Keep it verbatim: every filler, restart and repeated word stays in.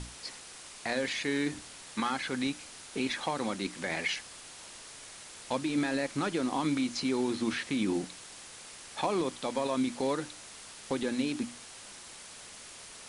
Első, második és harmadik vers. Abimelek nagyon ambíciózus fiú. Hallotta valamikor, hogy a nép